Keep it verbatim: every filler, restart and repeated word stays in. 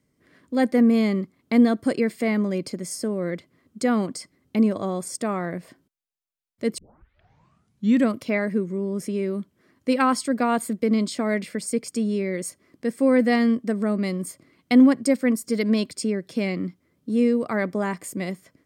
Let them in, and they'll put your family to the sword. Don't, and you'll all starve. The tr- you don't care who rules you. The Ostrogoths have been in charge for sixty years. Before then, the Romans. And what difference did it make to your kin? You are a blacksmith.